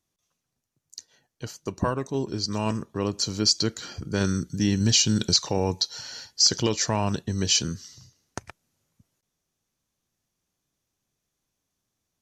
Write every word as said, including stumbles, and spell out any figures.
If the particle is non-relativistic, then the emission is called cyclotron emission.